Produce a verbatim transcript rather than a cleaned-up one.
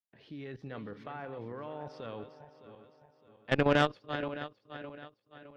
he is number five overall. So anyone else? Anyone else? Anyone else? Anyone else?